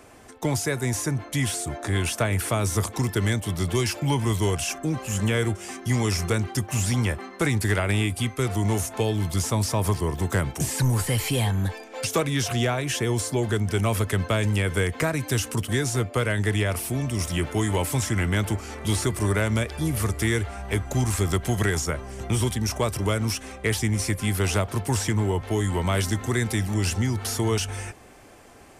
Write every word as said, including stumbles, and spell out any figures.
Com sede em Santo Tirso, que está em fase de recrutamento de dois colaboradores, um cozinheiro e um ajudante de cozinha, para integrarem a equipa do novo polo de São Salvador do Campo. Smooth F M. Histórias reais é o slogan da nova campanha da Caritas Portuguesa para angariar fundos de apoio ao funcionamento do seu programa Inverter a Curva da Pobreza. Nos últimos quatro anos, esta iniciativa já proporcionou apoio a mais de quarenta e duas mil pessoas